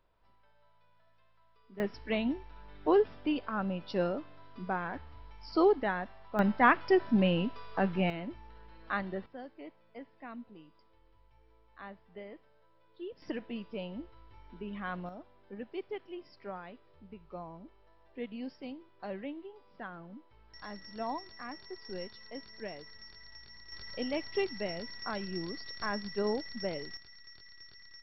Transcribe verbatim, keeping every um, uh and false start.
The spring pulls the armature back so that contact is made again and the circuit is complete. As this keeps repeating, the hammer repeatedly strikes the gong, producing a ringing sound as long as the switch is pressed. Electric bells are used as door bells.